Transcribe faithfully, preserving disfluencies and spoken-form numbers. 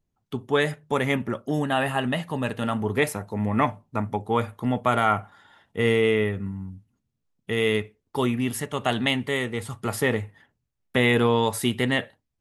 Tú puedes, por ejemplo, una vez al mes comerte una hamburguesa, como no. Tampoco es como para eh, eh, cohibirse totalmente de esos placeres. Pero sí tener.